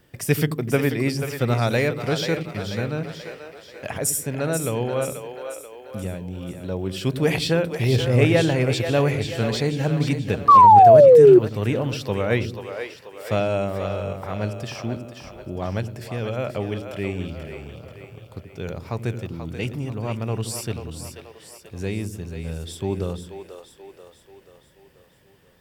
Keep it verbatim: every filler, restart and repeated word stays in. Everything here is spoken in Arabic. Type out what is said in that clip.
اكسفك قدام الايجنسي، فانا عليا بريشر ان انا حاسس ان انا اللي هو يعني لو الشوت وحشه هي هي اللي هيبقى شكلها وحش، فانا شايل هم جدا، انا متوتر بطريقه مش طبيعيه. فعملت الشوت وعملت فيها بقى اول تري، كنت حاطط لقيتني اللي هو عمال ارص زي زي الصودا